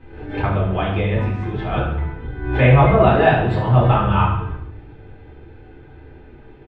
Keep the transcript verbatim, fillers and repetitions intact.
琴日為嘅一節小腸，肥厚得嚟咧好爽口飽牙。